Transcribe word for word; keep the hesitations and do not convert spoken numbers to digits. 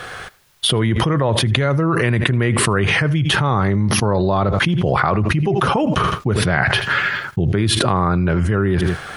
So you put it all together, and it can make for a heavy time for a lot of people. How do people cope with that? Well, based on various